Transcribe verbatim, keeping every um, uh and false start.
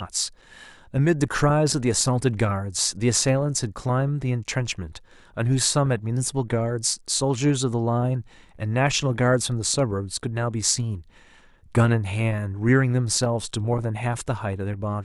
shots. Amid the cries of the assaulted guards, the assailants had climbed the entrenchment, on whose summit municipal guards, soldiers of the line, and National Guards from the suburbs could now be seen, gun in hand, rearing themselves to more than half the height of their bodies.